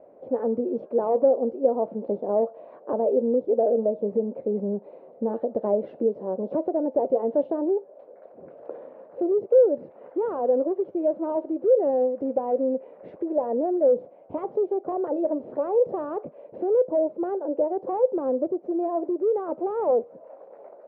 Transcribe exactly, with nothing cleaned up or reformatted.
an die ich glaube und ihr hoffentlich auch, aber eben nicht über irgendwelche Sinnkrisen nach drei Spieltagen. Ich hoffe, damit seid ihr einverstanden. Finde ich gut. Ja, dann rufe ich die jetzt mal auf die Bühne, die beiden Spieler, nämlich herzlich willkommen an ihrem freien Tag, Philipp Hofmann und Gerrit Holtmann. Bitte zu mir auf die Bühne, Applaus.